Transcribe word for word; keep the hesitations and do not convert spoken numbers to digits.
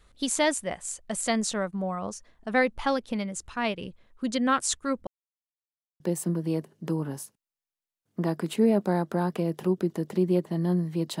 He says this, a censor of morals, a very pelican in his piety, who did not scruple. pesëmbëdhjetë dorës. Nga këqyra paraprake e trupit të tridhjetë e nëntë vjeçar